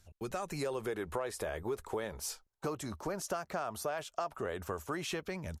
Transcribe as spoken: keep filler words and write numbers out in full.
without the elevated price tag with Quince. Go to quince.com slash upgrade for free shipping and